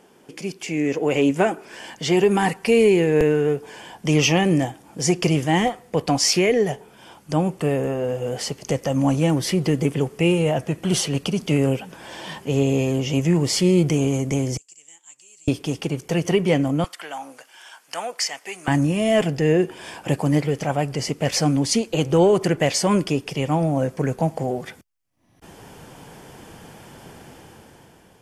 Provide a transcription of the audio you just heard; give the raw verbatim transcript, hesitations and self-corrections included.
L'écriture au Haïva, j'ai remarqué euh, des jeunes écrivains potentiels, donc euh, c'est peut-être un moyen aussi de développer un peu plus l'écriture. Et j'ai vu aussi des, des écrivains aguerris qui écrivent très très bien dans notre langue. Donc c'est un peu une manière de reconnaître le travail de ces personnes aussi et d'autres personnes qui écriront pour le concours.